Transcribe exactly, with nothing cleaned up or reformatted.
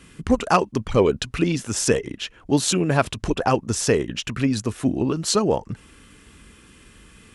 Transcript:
Put out the poet to please the sage will soon have to put out the sage to please the fool, and so on.